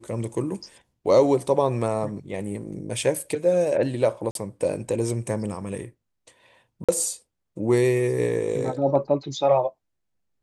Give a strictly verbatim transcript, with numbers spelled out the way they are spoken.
والكلام ده كله. واول طبعا ما يعني ما شاف كده قال لي لا خلاص، انت انت لازم تعمل عمليه. بس و بعدها بطلت بسرعة بقى.